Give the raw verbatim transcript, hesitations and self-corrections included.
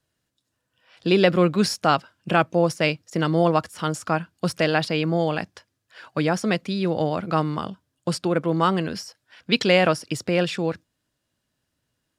Lillebror Gustav drar på sig sina målvaktshandskar och ställer sig i målet. Och jag som är tio år gammal och storebror Magnus, vi klär oss i spelskjort